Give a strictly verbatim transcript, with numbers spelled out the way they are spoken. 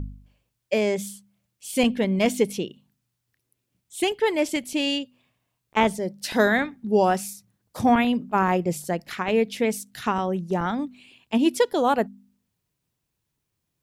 is synchronicity. Synchronicity as a term was coined by the psychiatrist Carl Jung, and he took a lot of